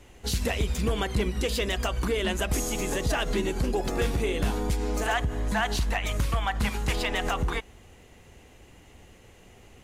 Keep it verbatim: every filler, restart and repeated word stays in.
Shida itinoma temptation ya Gabriela nzapitiriza chabe ne kungo kupempela za za shida itinoma temptation ya Gabriela